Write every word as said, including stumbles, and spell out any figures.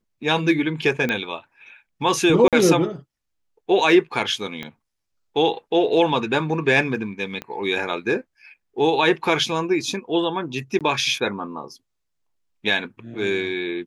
Yandı gülüm keten elva. Masaya Ne koyarsam oluyordu? o ayıp karşılanıyor. O, o olmadı, ben bunu beğenmedim demek oluyor herhalde. O ayıp karşılandığı için o zaman ciddi bahşiş vermen lazım. Yani He. e,